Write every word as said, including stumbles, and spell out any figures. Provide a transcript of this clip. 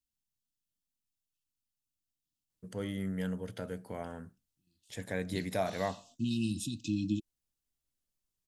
Poi mi hanno portato ecco, a cercare di evitare, va? Sì, infatti